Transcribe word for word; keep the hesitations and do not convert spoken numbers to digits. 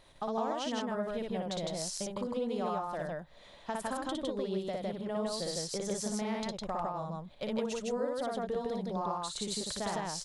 A large number of hypnotists, including the author, have come to believe that hypnosis is a semantic problem in which words are the building blocks to success,